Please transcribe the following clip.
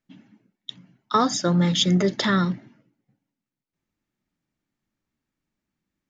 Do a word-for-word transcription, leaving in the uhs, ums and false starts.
Also mention the town.